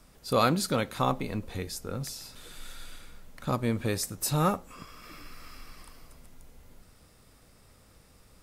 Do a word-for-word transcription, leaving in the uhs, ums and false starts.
So I'm just going to copy and paste this. Copy and paste the top.